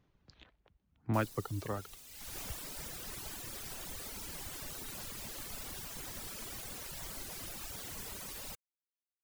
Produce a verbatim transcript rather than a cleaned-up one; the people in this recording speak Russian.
Мать по контракту.